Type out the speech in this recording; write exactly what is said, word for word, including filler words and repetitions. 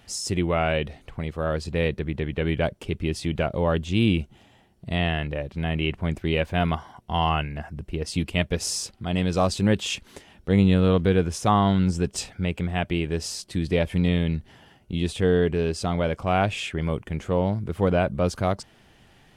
citywide, twenty-four hours a day at w w w dot k p s u dot org and at ninety-eight point three F M on the P S U campus. My name is Austin Rich, bringing you a little bit of the sounds that make him happy this Tuesday afternoon. You just heard a song by The Clash, Remote Control. Before that, Buzzcocks.